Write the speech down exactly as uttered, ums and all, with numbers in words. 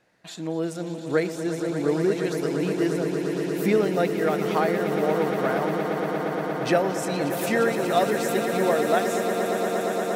Nationalism, racism, religious elitism, feeling like you're on higher moral ground, jealousy and fury when others think you are less